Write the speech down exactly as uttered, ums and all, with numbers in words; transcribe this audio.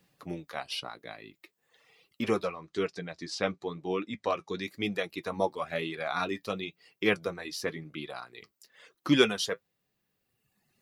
munkásságáig. Irodalomtörténeti szempontból iparkodik mindenkit a maga helyére állítani, érdemei szerint bírálni. Különösebb